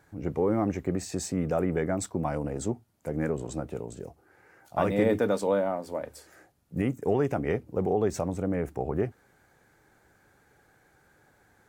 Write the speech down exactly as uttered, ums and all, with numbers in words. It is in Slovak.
že poviem vám, že keby ste si dali vegánsku majonézu, tak nerozoznáte rozdiel. Ale a nie keby... je teda z oleja a z vajec? Nie, olej tam je, lebo olej samozrejme je v pohode.